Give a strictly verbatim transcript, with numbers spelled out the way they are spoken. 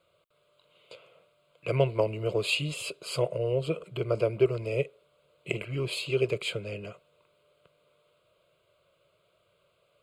L'amendement numéro six cent onze de Madame Delaunay est lui aussi rédactionnel.